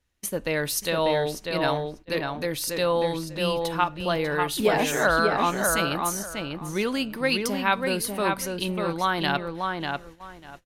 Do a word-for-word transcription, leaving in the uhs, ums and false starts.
that they are still, they are still you know, they're, you know, they're still, they're still the top the players top for sure yes, on, yes, the Saints. on the Saints. Really great really to have great those to folks have those in, folks your lineup, in your lineup